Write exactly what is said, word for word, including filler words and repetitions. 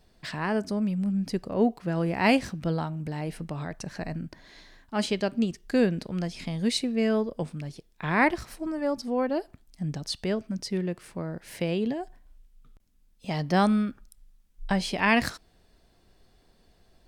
gaat het om, je moet natuurlijk ook wel je eigen belang blijven behartigen. En als je dat niet kunt, omdat je geen ruzie wilt of omdat je aardig gevonden wilt worden, en dat speelt natuurlijk voor velen, ja, dan als je aardig